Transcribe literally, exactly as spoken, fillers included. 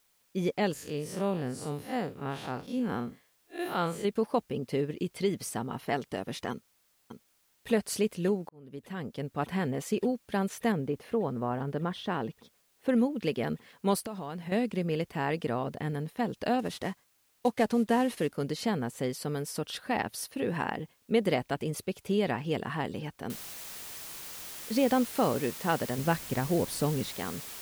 I Elsies rollen som fältmarskalkinnan befann sig på shoppingtur i trivsamma fältöversten. Plötsligt log hon vid tanken på att hennes i operan ständigt frånvarande marskalk förmodligen måste ha en högre militär grad än en fältöverste och att hon därför kunde känna sig som en sorts chefsfru här med rätt att inspektera hela härligheten. Redan förut hade den vackra hovsångerskan